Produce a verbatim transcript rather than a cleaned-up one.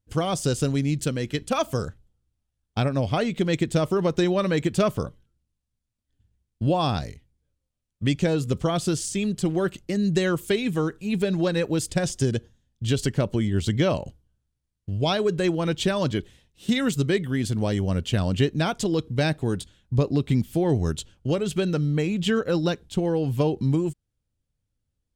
process and we need to make it tougher. I don't know how you can make it tougher, but they want to make it tougher. Why? Because the process seemed to work in their favor even when it was tested just a couple years ago. Why would they want to challenge it? Here's the big reason why you want to challenge it, not to look backwards, but looking forwards. What has been the major electoral vote move?